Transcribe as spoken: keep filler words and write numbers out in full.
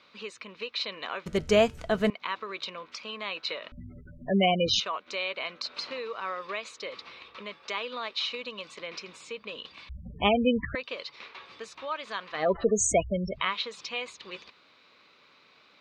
his conviction over the death of an Aboriginal teenager. A man is shot dead and two are arrested in a daylight shooting incident in Sydney. And in cricket, the squad is unveiled for the second Ashes test with